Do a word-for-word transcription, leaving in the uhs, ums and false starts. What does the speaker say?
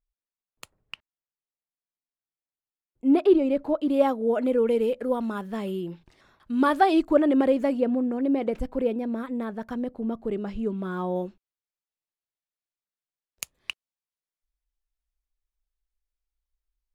Nĩ irio irĩkũ irĩagwo nĩ rũrĩrĩ rwa Maathai? Maathai kuona nĩ marĩithagia mũno nĩ mendete kũrĩa nyama na thakame kuma kũrĩ mahiũ mao.